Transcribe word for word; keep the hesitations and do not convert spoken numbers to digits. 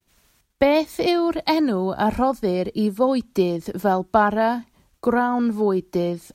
Beth yw'r enw a rhoddir i fwydydd fel bara, grawnfwydydd